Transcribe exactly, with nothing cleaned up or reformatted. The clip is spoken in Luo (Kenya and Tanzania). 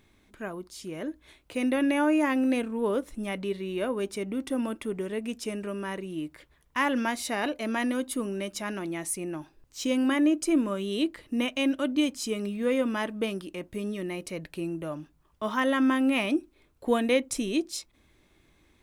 prauchiel, kendo ne oyang' ne ruoth nyadiriyo weche duto motudore gi chenro mar yik. Earl Marshal ema ne ochung' ne chano nyasino. Chieng' manitimo yik ne en odiechieng' yueyo mar bengi e piny United Kingdom. Ohala mang'eny, kuonde tich,